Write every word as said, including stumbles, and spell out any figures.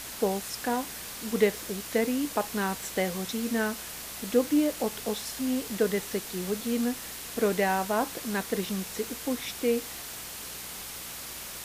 Polska bude v úterý patnáctého října v době od osmi do deseti hodin prodávat na tržnici u pošty